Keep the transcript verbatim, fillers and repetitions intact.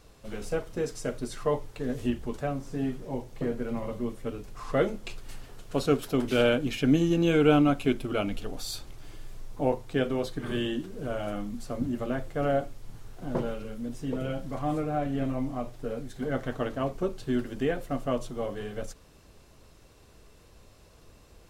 Han blev septisk, septisk chock, hypotensig och det renala blodflödet sjönk. Och så uppstod det ischemi i njuren och akut tubulär nekros. Och då skulle vi eh, som I V A-läkare eller medicinare behandla det här genom att eh, vi skulle öka cardiac output. Hur gjorde vi det? Framförallt så gav vi vätska.